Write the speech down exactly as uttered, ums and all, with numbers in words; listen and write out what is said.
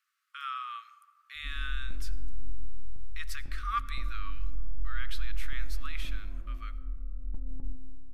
Um, and it's a copy, though, or actually a translation of a